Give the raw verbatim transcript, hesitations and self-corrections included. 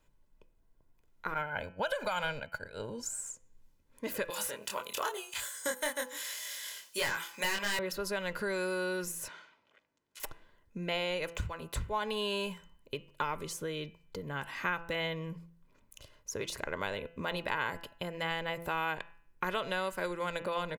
I would have gone on a cruise if it wasn't twenty twenty. Yeah, Matt and I were supposed to go on a cruise May of twenty twenty. It obviously did not happen, so we just got our money money back. And then I thought, I don't know if I would want to go on a